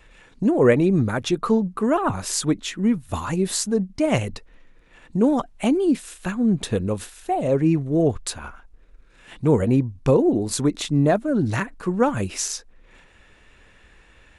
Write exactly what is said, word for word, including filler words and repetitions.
nor any magical grass which revives the dead, nor any fountain of fairy water, nor any bowls which never lack rice,